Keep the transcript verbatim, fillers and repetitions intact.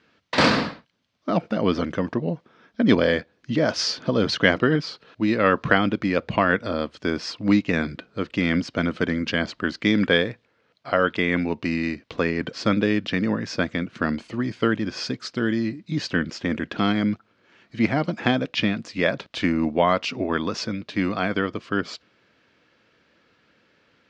Well, that was uncomfortable. Anyway, yes, hello Scrappers. We are proud to be a part of this weekend of games benefiting Jasper's Game Day. Our game will be played Sunday, January second from three thirty to six thirty Eastern Standard Time. If you haven't had a chance yet to watch or listen to either of the first